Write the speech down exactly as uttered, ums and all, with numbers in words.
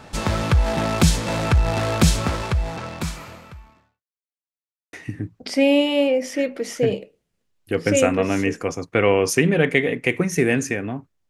Sí, sí, pues sí. Yo Sí, pensando, ¿no? En pues mis sí. cosas, pero sí, mira, qué, qué coincidencia, ¿no?